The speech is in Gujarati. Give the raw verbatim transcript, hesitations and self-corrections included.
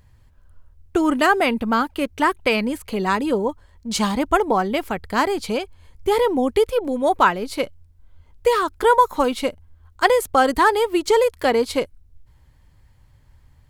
ટુર્નામેન્ટમાં કેટલાક ટેનિસ ખેલાડીઓ જ્યારે પણ બોલને ફટકારે છે ત્યારે મોટેથી બૂમો પાડે છે. તે આક્રમક હોય છે અને સ્પર્ધાને વિચલિત કરે છે.